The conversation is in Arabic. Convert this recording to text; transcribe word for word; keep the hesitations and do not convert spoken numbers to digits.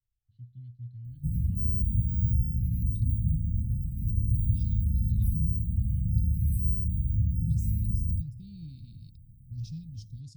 شفت وقت كان نازل بعيد بس تحس كان في مشاهد مش كويسه